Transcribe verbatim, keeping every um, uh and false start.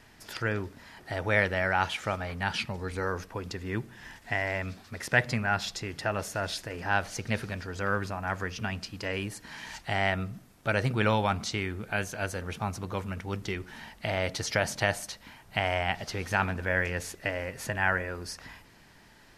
through uh, where they're at from a National Reserve point of view. Um, I'm expecting that to tell us that they have significant reserves on average ninety days. Um, but I think we'll all want to, as, as a responsible government would do, uh, to stress test, uh, to examine the various uh, scenarios.